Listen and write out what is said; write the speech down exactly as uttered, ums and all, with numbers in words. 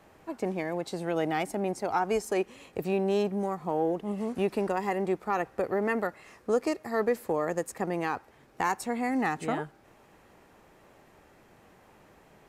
in here, which is really nice. I mean, so obviously if you need more hold, mm-hmm. you can go ahead and do product. But remember, look at her before that's coming up. That's her hair natural. Yeah.